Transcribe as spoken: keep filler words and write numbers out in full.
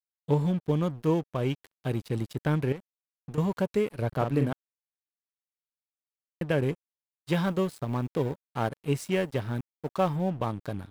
ᱚᱦᱳᱢ ᱯᱚᱱᱚᱛ ᱫᱚ ᱯᱟᱭᱤᱠ ᱟᱹᱨᱤᱪᱟᱹᱞᱤ ᱪᱮᱛᱟᱱ ᱨᱮ ᱫᱚᱦᱚ ᱠᱟᱛᱮ ᱨᱟᱠᱟᱵ ᱞᱮᱱᱟ ᱫᱟᱲᱮ, ᱡᱟᱦᱟᱸ ᱫᱚ ᱥᱟᱢᱚᱱᱛᱚ ᱟᱨ ᱮᱥᱤᱭᱟ ᱡᱟᱦᱟᱱ ᱚᱠᱟ ᱦᱚᱸ ᱵᱟᱝ ᱠᱟᱱᱟ ᱾